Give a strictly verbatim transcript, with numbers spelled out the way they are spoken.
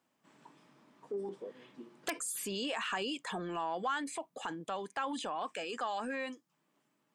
的士喺銅鑼灣福群道兜咗幾個圈